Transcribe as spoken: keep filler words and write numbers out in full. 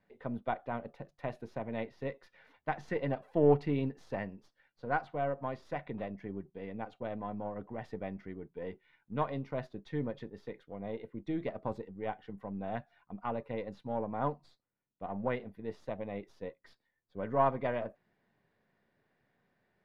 it comes back down to Tester seven eight six. That's sitting at fourteen cents. So that's where my second entry would be, and that's where my more aggressive entry would be. I'm not interested too much at the six one eight. If we do get a positive reaction from there, I'm allocating small amounts, but I'm waiting for this seven eight six. So I'd rather get it at